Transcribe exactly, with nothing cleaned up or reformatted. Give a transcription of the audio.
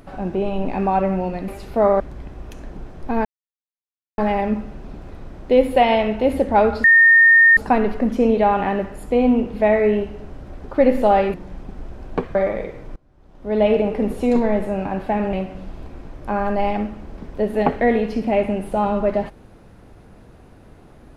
and being a modern woman. For um, um, this um, this approach has kind of continued on, and it's been very criticised for relating consumerism and feminine. And um, there's an early two thousands song by